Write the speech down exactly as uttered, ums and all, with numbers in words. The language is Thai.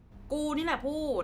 กูนี่แหละพูด